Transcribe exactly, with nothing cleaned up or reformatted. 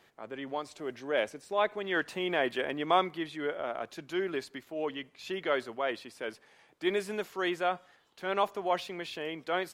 uh, that he wants to address. It's like when you're a teenager and your mum gives you a, a to-do list before you, she goes away. She says, dinner's in the freezer, turn off the washing machine, don't